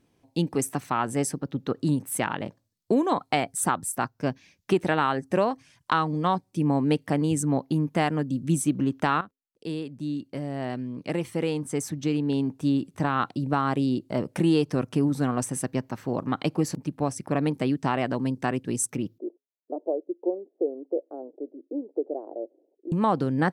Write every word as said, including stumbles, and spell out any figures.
in questa fase, soprattutto iniziale. Uno è Substack, che tra l'altro ha un ottimo meccanismo interno di visibilità e di ehm, referenze e suggerimenti tra i vari eh, creator che usano la stessa piattaforma, e questo ti può sicuramente aiutare ad aumentare i tuoi iscritti. Ma poi ti consente anche di integrare in modo naturale